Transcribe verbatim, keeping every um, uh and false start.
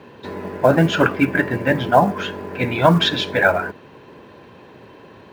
Poden sortir pretendents nous que ni hom s'esperava.